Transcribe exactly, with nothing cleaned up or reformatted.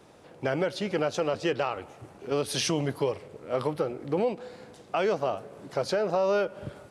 Na merci që na çon atje larg, edhe si shumë i kurr. E kupton? Domthon ajo tha, ka qenë tha dhe